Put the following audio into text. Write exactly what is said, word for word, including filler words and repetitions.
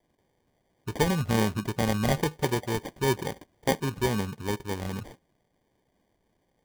Returning home, he began a massive public works project, partly draining Lake Lilanus.